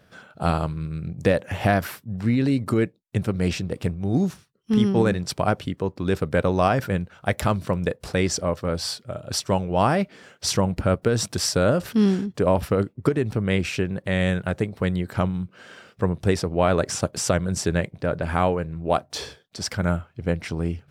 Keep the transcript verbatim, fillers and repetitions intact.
um, that have really good information that can move people mm. and inspire people to live a better life. And I come from that place of a, a strong why, strong purpose to serve, mm. to offer good information. And I think when you come from a place of why, like Simon Sinek, the, the how and what just kind of eventually